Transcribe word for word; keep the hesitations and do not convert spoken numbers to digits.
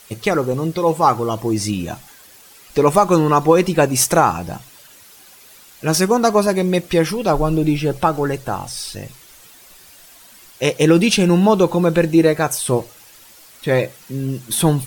È chiaro che non te lo fa con la poesia, te lo fa con una poetica di strada. La seconda cosa che mi è piaciuta quando dice pago le tasse, e, e lo dice in un modo come per dire cazzo, cioè son,